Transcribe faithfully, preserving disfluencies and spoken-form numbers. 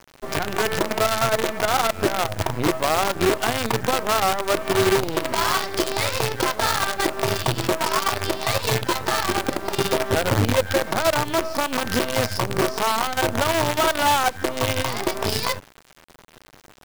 झंग झुंगारींदा पिया ही बाग़ ऐं बग़ावती धरतीअ ते धर्म समझी सिंध साण गऊं वलाती